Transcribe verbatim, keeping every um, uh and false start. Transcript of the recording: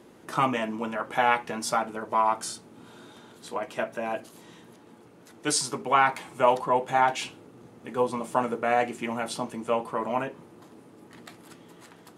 come in when they're packed inside of their box. So I kept that. This is the black Velcro patch that goes on the front of the bag if you don't have something Velcroed on it.